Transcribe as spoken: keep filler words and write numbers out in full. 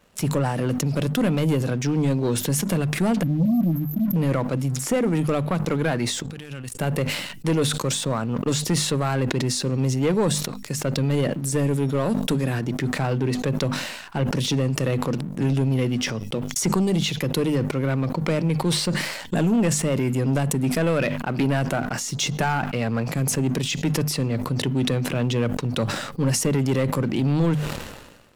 In particolare, la temperatura media tra giugno e agosto è stata la più alta in Europa, di zero virgola quattro gradi, superiore all'estate dello scorso anno. Lo stesso vale per il solo mese di agosto, che è stato in media zero virgola otto gradi più caldo rispetto al precedente record del duemiladiciotto. Secondo i ricercatori del programma Copernicus, la lunga serie di ondate di calore, abbinata a siccità e a mancanza di precipitazioni, ha contribuito a infrangere appunto una serie di record in molti